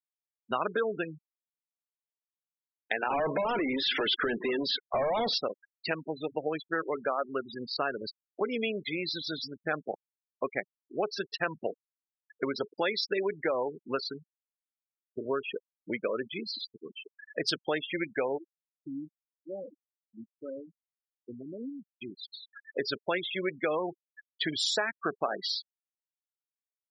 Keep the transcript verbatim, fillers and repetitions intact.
not a building. And our bodies, First Corinthians, are also temples of the Holy Spirit where God lives inside of us. What do you mean Jesus is the temple? Okay, what's a temple? It was a place they would go, listen, to worship. We go to Jesus to worship. It's a place you would go to pray. We pray in the name of Jesus. It's a place you would go to sacrifice.